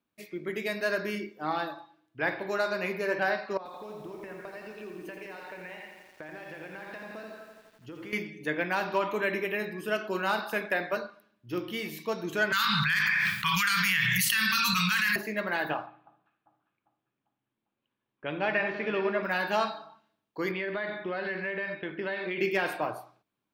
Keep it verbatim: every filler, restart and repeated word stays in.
PPT के अंदर अभी ब्लैक पकोड़ा का नहीं दे रखा है, तो आपको दो टेम्पल है जो कि उड़ीसा के याद करने हैं। पहला जगन्नाथ टेम्पल जो कि जगन्नाथ गॉड को डेडिकेटेड है, दूसरा कोणार्क सन टेम्पल जो कि इसको दूसरा नाम ब्लैक पकोड़ा भी है। इस टेम्पल को गंगा डायनेस्टी ने बनाया था, गंगा डायनेस्टी के लोगों ने बनाया था, कोई near by twelve fifty five AD के आसपास।